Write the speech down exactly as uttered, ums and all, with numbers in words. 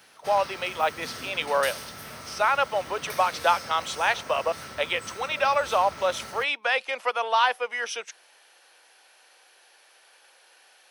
quality meat like this anywhere else. Sign up on ButcherBox.com slash Bubba and get twenty dollars off plus free bacon for the life of your subscription.